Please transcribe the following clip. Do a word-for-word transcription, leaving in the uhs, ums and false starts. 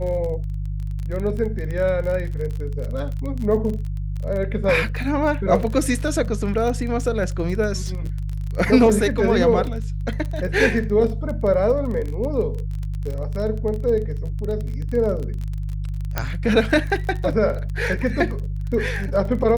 yo no sentiría nada diferente, o sea, ah, no, no, a ver qué sabe. Ah, caramba, pero, ¿a poco sí estás acostumbrado así más a las comidas? No, no sé cómo digo, llamarlas. Es que si tú has preparado el menudo, te vas a dar cuenta de que son puras vísceras, güey. Ah, caramba. O sea, es que tú, tú has preparado